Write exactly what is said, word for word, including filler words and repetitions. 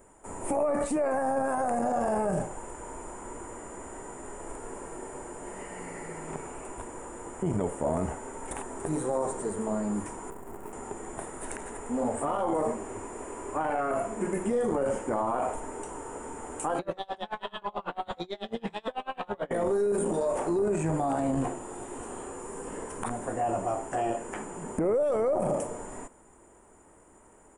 Fortune! He's no fun. He's lost his mind. No fun. Uh, well, uh, to begin with, Scott, I exactly. You lose, lose your mind. I forgot about that. Duh!